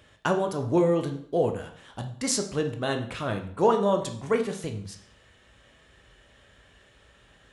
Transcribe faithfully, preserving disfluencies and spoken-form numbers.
I want a world in order, a disciplined mankind going on to greater things.